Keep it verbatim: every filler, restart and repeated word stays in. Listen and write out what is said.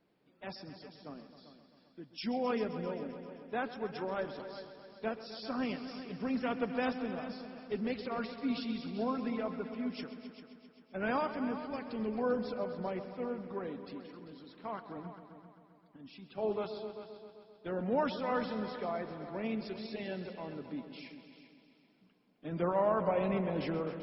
The essence of science. The joy of knowing. That's what drives us. That's science. It brings out the best in us. It makes our species worthy of the future. And I often reflect on the words of my third grade teacher, Missus Cochran, and she told us, there are more stars in the sky than grains of sand on the beach. And there are, by any measure,